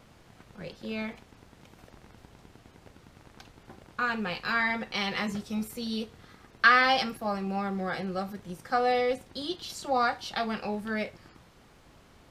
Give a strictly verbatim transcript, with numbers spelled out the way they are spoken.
right here on my arm. And as you can see, I am falling more and more in love with these colors. Each swatch, I went over it